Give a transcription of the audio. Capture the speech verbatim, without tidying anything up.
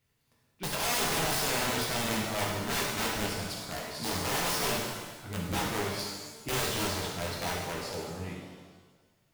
Just also understanding of the written represents Christ. So again, not grace, is Jesus Christ by grace already.